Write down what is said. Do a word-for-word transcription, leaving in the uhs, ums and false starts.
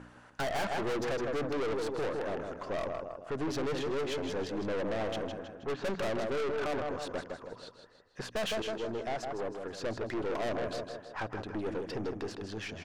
I afterwards had a good deal of sport out of the club, for these initiations, as you may imagine, were sometimes very comical spectacles, especially when the aspirant for centipedal honors happened to be of a timid disposition.